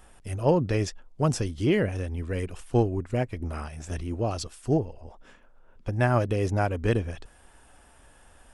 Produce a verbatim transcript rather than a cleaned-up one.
In old days, once a year at any rate, a fool would recognize that he was a fool. But nowadays, not a bit of it.